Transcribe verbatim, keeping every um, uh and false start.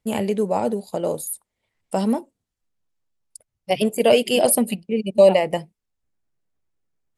يقلدوا بعض وخلاص. فاهمة؟ فانت رأيك ايه اصلا في الجيل اللي طالع ده؟